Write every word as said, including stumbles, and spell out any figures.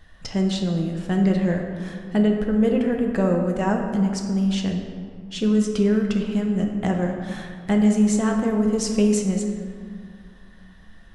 intentionally offended her and had permitted her to go without an explanation. She was dearer to him than ever, and as he sat there with his face in his